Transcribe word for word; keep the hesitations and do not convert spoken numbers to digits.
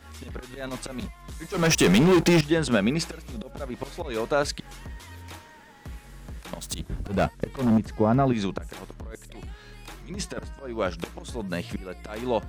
pred Vianocami. Pričom ešte minulý týždeň sme ministerstvu dopravy poslali otázky, teda ekonomickú analýzu takéhoto projektu. Ministerstvo ju až do poslednej chvíle tajilo.